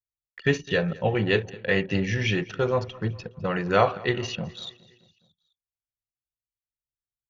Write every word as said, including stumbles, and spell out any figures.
Christiane Henriette a été jugée très instruite dans les arts et les sciences.